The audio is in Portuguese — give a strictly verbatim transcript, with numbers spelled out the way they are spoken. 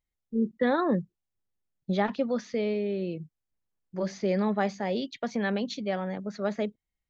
Então, já que você você não vai sair, tipo assim, na mente dela, né? Você vai sair